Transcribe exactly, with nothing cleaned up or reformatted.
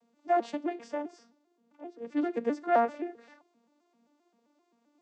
That should make sense. Also, if you look at this graph here,